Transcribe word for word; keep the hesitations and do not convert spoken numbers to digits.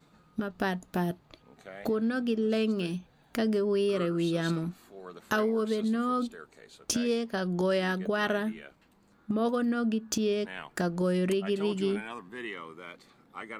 mapatpat kun no gilenge ka giwire wiyamo. Awobe no tie ka goya gwara, mogo no gitie ka goyo rigi rigi.